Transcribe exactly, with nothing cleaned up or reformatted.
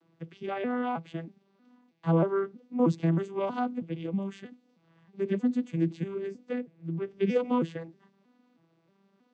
the P I R option. However, most cameras will have the video motion. The difference between the two is that with video motion,